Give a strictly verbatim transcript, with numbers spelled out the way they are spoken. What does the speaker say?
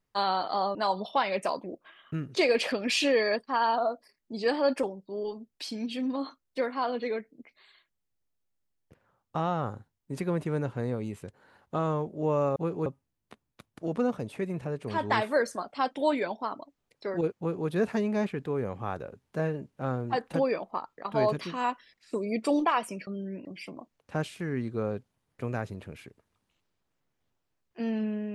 呃呃，那我们换一个角度，嗯，这个城市它，你觉得它的种族平均吗？就是它的这个，啊，你这个问题问的很有意思。呃，我我我我不能很确定它的种它 族。diverse 吗？它多元化吗？就是我我我觉得它应该是多元化的，但嗯，它它多元化，然对它这后它属于中大型城市是吗？它是一个中大型城市。嗯。